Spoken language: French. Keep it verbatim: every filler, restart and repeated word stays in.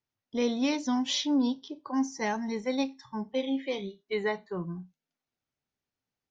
Les liaisons chimiques concernent les électrons périphériques des atomes.